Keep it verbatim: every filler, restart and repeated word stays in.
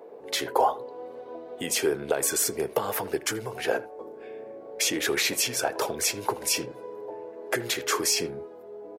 之光，一群来自四面八方的追梦人，携手十七载同心共进，根治初心，